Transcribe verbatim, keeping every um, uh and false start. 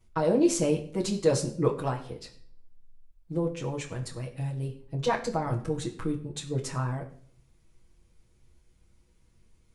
I only say that he doesn't look like it." Lord George went away early, and Jack De Baron thought it prudent to retire